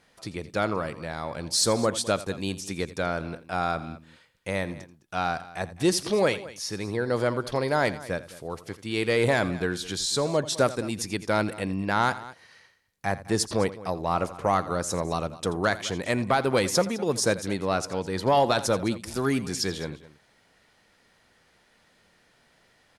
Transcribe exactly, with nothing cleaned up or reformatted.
to get done right now, and so much stuff that needs to get done. Um, and uh, at this point, sitting here November twenty-ninth at four fifty-eight a m, there's just so much stuff that needs to get done, and not, at this point, a lot of progress and a lot of direction. And by the way, some people have said to me the last couple of days, well, that's a week three decision.